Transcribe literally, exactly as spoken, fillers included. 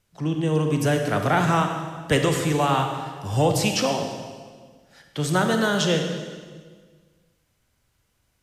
Kľudne urobiť zajtra vraha, pedofila, hocičo. To znamená, že